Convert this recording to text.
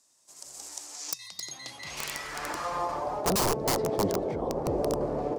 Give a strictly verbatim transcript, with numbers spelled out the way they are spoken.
分手的时候，